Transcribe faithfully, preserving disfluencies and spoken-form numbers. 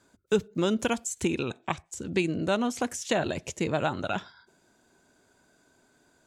uppmuntrats till att binda någon slags kärlek till varandra.